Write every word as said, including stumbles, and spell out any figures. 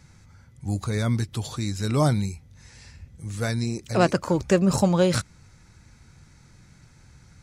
והוא קיים בתוכי, זה לא אני. ואני... אבל אני... אתה כותב מחומרי